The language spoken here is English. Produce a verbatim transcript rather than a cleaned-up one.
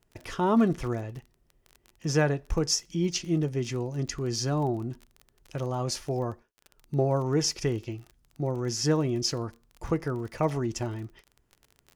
The common thread is that it puts each individual into a zone that allows for more risk-taking, more resilience, or quicker recovery time.